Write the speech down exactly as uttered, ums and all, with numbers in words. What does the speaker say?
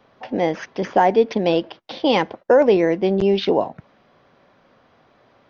Smith decided to make camp earlier than usual.